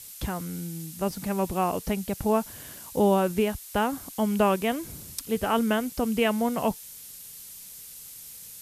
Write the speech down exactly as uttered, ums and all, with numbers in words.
kan, vad som kan vara bra att tänka på och veta om dagen. Lite allmänt om demon och